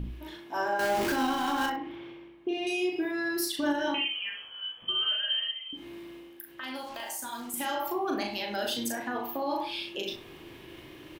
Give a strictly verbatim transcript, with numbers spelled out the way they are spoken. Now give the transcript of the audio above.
of God. Hebrews twelve. I hope that song is helpful and the hand motions are helpful. If